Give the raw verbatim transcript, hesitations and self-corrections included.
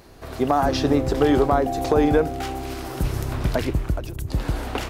You might actually need to move them out to clean them. Thank you.